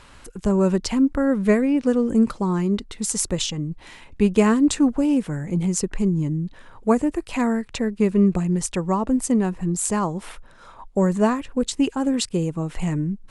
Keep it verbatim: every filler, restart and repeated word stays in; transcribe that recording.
though of a temper very little inclined to suspicion, began to waver in his opinion whether the character given by Mister Robinson of himself, or that which the others gave of him,